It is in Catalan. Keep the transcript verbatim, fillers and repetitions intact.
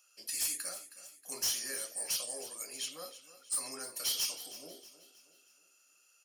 científica considera qualsevol organisme amb un antecessor comú